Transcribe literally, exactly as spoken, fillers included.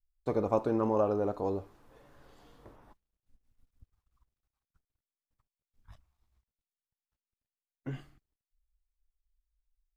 So che ti ha fatto innamorare della cosa.